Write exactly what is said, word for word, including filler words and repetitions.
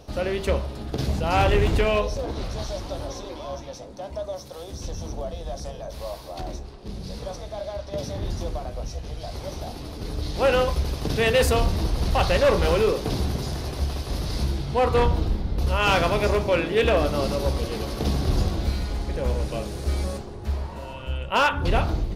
Sale, bicho. Sale, bicho. Esos dichosos tonosicos les encanta construirse sus guaridas en las bombas. Tendrás que cargarte a ese bicho para conseguir la pieza. Bueno, estoy en eso. Pata enorme, boludo. Muerto. Ah, capaz que rompo el hielo. No, no rompo el hielo. ¿Qué tengo que romper? Uh, ah, mirá.